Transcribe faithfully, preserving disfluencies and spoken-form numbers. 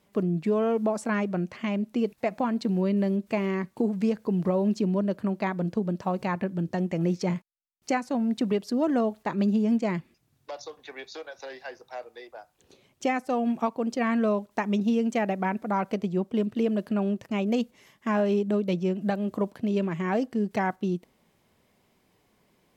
ពន្យល់បកស្រាយបន្ថែមទៀតពាក់ព័ន្ធជាមួយនឹងការគូសវាសគម្រោងជាមុននៅក្នុងការបន្ធូរបន្ថយការរឹតបន្តឹងទាំងនេះចា៎ចាសូមជម្រាបសួរលោកតាមីងហៀងចាបាទសូមជម្រាបសួរអ្នកស្រីហៃសុផារនីបាទចាសូមអរគុណច្រើនលោកតាមីងហៀងចាដែលបានផ្ដល់កិត្តិយសភ្លាមភ្លាមនៅក្នុងថ្ងៃនេះហើយដោយដែលយើងដឹងគ្រប់គ្នាមកហើយគឺការពី